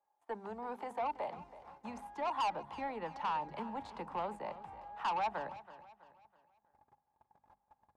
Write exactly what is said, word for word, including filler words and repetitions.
The moonroof is open. You still have a period of time in which to close it. However,